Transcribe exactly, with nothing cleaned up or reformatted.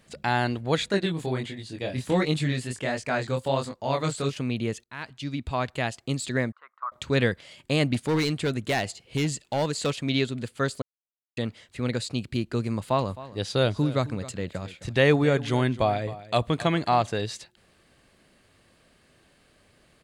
And what should they do before we introduce the guest? Before we introduce this guest, guys, go follow us on all of our social medias at Juvie Podcast, Instagram, TikTok, Twitter. And before we intro the guest, his all of his social medias will be the first link. If you want to go sneak peek, go give him a follow. Yes, sir. Who are we rocking with today, Josh? Today we are joined by up-and-coming artist